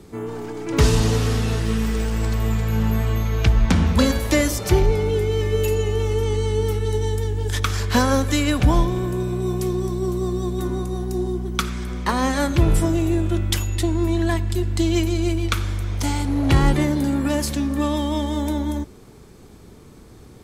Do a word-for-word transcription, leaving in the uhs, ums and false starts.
With this tear, how they want, I long for you to talk to me like you did that night in the restaurant.